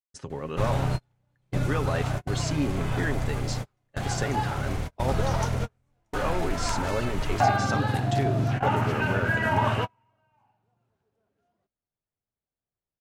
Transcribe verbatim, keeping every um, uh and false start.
the world at all. In real life, we're seeing and hearing things at the same time, all the time. We're always smelling and tasting something, too, whether we're aware of it or not.